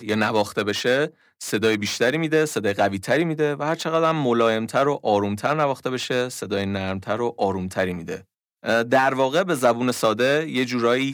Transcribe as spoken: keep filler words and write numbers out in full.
یا نواخته بشه صدای بیشتری میده، صدای قوی تری میده و هر چقدر هم ملایمتر و آرومتر نواخته بشه صدای نرمتر و آرومتری میده. در واقع به زبون ساده یه جورایی